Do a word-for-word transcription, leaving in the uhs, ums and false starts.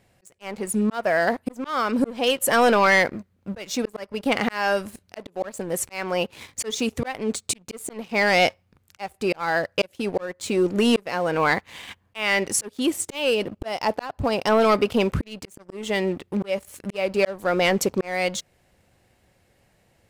and his mother, his mom, who hates Eleanor, but she was like, we can't have a divorce in this family. So she threatened to disinherit F D R if he were to leave Eleanor. And so he stayed, but at that point, Eleanor became pretty disillusioned with the idea of romantic marriage.